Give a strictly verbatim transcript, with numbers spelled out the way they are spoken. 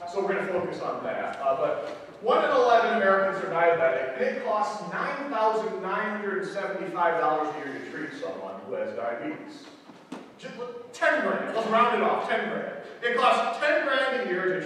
So we're going to focus on that. Uh, but one in eleven Americans are diabetic, and it costs nine thousand nine hundred seventy-five dollars a year to treat someone who has diabetes. Just ten grand. Let's round it off, ten grand. It costs ten grand a year to